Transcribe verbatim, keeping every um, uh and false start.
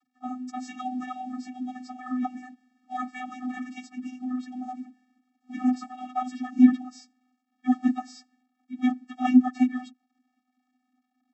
um, a single widow or a single woman somewhere, you know, or a family, or whatever the case may be, or a single mom, we don't have to suffer alone. The Bible says you are near to us. You are with us. We are divine partakers